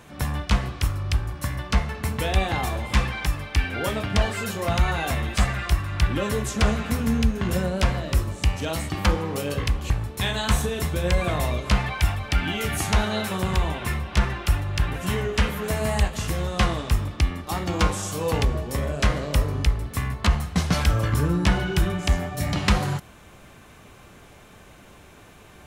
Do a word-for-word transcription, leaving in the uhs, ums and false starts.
Bell, when the pulses rise, little tranquilize just for it. And I said, Bell, you turn him on with your reflection. I know so well.